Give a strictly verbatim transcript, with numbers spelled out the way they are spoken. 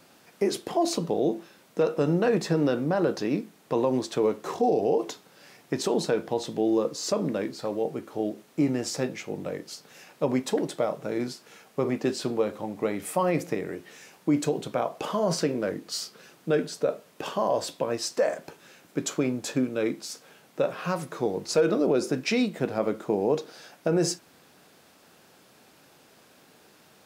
It's possible that the note in the melody belongs to a chord. It's also possible that some notes are what we call inessential notes. And we talked about those when we did some work on grade five theory. We talked about passing notes, notes that pass by step between two notes that have chords. So in other words, the G could have a chord, and this